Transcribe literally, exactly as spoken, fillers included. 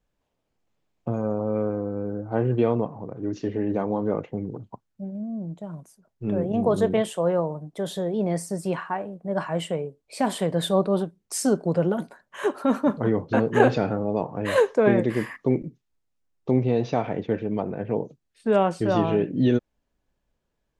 呃，还是比较暖和的，尤其是阳光比较充足的话。嗯，这样子。对，嗯英国这边嗯嗯，所有就是一年四季海那个海水下水的时候都是刺骨的冷。哎呦，能能想象得到，哎呀，这个对，这个冬冬天下海确实蛮难受的，是啊，是尤其啊，是阴